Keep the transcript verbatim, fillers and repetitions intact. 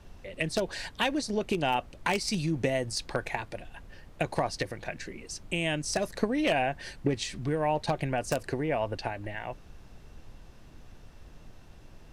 And so I was looking up I C U beds per capita across different countries. And South Korea, which we're all talking about South Korea all the time now,